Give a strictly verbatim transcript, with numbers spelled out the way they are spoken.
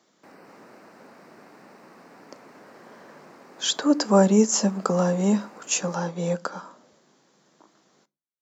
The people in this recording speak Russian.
что творится в голове у человека